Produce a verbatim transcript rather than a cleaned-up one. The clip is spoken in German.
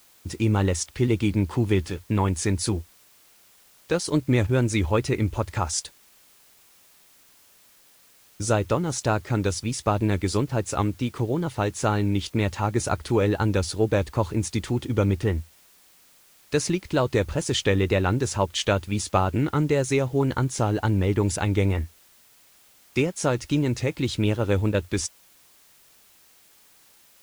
E M A lässt Pille gegen Covid neunzehn zu. Das und mehr hören Sie heute im Podcast. Seit Donnerstag kann das Wiesbadener Gesundheitsamt die Corona-Fallzahlen nicht mehr tagesaktuell an das Robert-Koch-Institut übermitteln. Das liegt laut der Pressestelle der Landeshauptstadt Wiesbaden an der sehr hohen Anzahl an Meldungseingängen. Derzeit gingen täglich mehrere hundert bis